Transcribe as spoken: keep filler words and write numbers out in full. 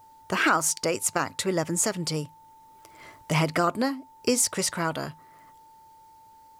The house dates back to eleven seventy. The head gardener is Chris Crowder.